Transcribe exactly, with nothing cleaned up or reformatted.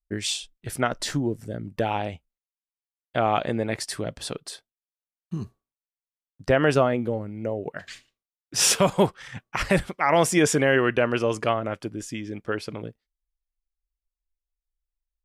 if not two of them, die uh, in the next two episodes. Hmm. Demerzel ain't going nowhere. So I, I don't see a scenario where Demerzel's gone after this season, personally.